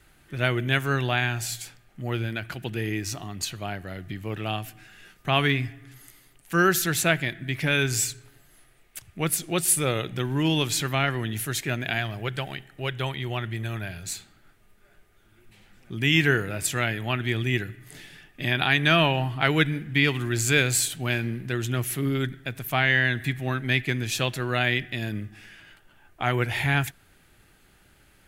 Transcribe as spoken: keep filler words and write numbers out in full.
that I would never last more than a couple days on Survivor. I would be voted off probably first or second, because what's what's the, the rule of Survivor when you first get on the island? What don't what don't you want to be known as? Leader. That's right. You want to be a leader. And I know I wouldn't be able to resist when there was no food at the fire and people weren't making the shelter right, and I would have